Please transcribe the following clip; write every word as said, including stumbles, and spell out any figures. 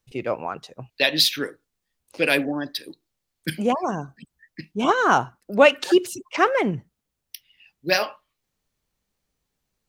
if you don't want to. That is true. But I want to. Yeah. Yeah. What keeps it coming? Well,